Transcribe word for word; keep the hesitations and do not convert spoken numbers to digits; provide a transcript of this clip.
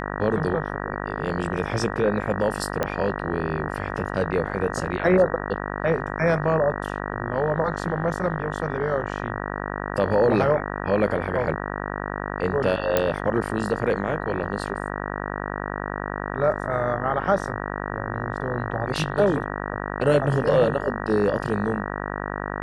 برضه بقى. يعني هي مش بتتحسب كده ان احنا بنقف استراحات و- وفي حتت هاديه وحتت سريعه تخيل مثلا؟ بقى، تخيل تخيل بقى القطر اللي هو ماكسيموم مثلا بيوصل ل مية وعشرين طب هقول لك وهيقف. هقول لك على حاجه اه، حلوه. انت قول. آه، حوار الفلوس ده فارق معاك ولا هنصرف؟ لا، آه على حسب. يعني انتوا انتوا مش حاطين قوي. بادجت ايه رايك ناحد ناخد آه، ايه؟ ناخد آه، قطر النوم؟